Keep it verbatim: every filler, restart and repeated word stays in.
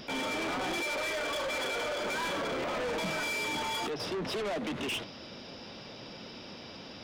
Jetzt sind Sie mal bitte.